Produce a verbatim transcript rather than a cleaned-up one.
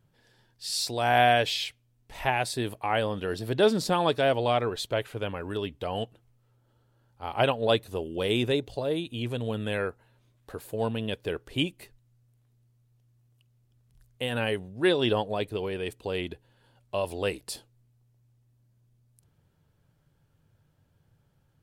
slash passive Islanders. If it doesn't sound like I have a lot of respect for them, I really don't. Uh, I don't like the way they play, even when they're performing at their peak. And I really don't like the way they've played of late.